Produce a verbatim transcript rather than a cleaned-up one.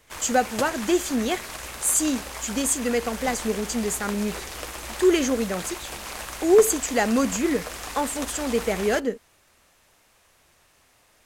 tu vas pouvoir définir si tu décides de mettre en place une routine de cinq minutes tous les jours identiques ou si tu la modules en fonction des périodes